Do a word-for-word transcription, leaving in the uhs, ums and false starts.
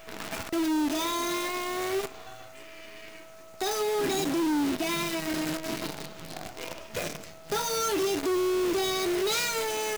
दुंगा तोड़ दूंगा तोड़ दूंगा मैं